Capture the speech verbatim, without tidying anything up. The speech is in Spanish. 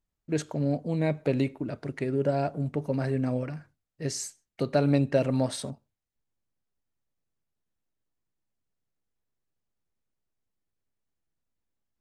pero es como una película porque dura un poco más de una hora. Es totalmente hermoso.